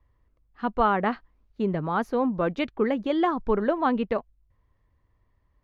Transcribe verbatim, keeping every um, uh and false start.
அப்பாடா, இந்த மாசம் பட்ஜெட்குள்ள எல்லா பொருளும் வாங்கிட்டோம்.